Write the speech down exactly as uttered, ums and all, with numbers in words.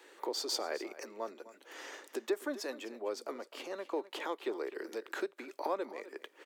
Society in London. The difference engine was a mechanical calculator that could be automated,